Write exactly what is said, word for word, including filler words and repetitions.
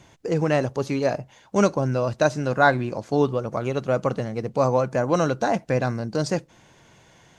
Es una de las posibilidades. Uno cuando está haciendo rugby o fútbol o cualquier otro deporte en el que te puedas golpear, vos no lo estás esperando. Entonces